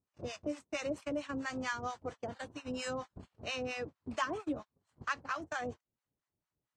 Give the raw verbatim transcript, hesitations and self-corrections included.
eh, seres que les han dañado porque han recibido eh, daño a causa de